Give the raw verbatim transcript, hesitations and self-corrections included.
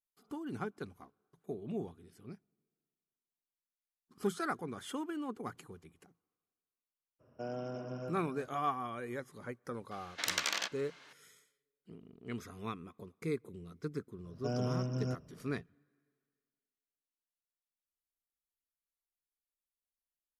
通りに入ってるのかとこう思うわけですよね。そしたら今度は小便の音が聞こえてきた。なので、ああ、やつが入ったのかと思って、うん、M さんは、まあ、この K 君が出てくるのをずっと待ってたってですね。